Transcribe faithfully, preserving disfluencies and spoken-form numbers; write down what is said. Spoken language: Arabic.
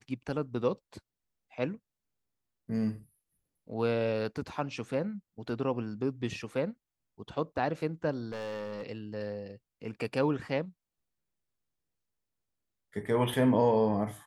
تجيب ثلاث بيضات. حلو. امم وتطحن شوفان وتضرب البيض بالشوفان، وتحط، عارف انت ال ال الكاكاو الخام. كاكاو الخام، اه اه عارفه.